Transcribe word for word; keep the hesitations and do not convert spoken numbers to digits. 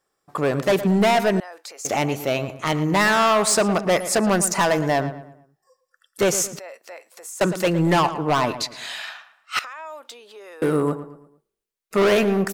room. They've never noticed anything, and now someone that someone's telling them this that, that there's something not right. How do you bring